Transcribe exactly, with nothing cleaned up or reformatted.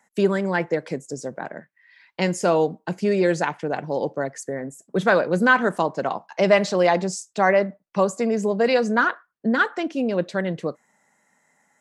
feeling like their kids deserve better. And so a few years after that whole Oprah experience, which by the way, was not her fault at all. Eventually I just started posting these little videos, not, not thinking it would turn into a